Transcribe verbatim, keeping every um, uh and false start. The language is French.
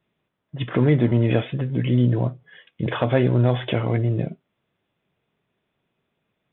Diplômé de l'Université de l'Illinois, il travaille au North Carolina.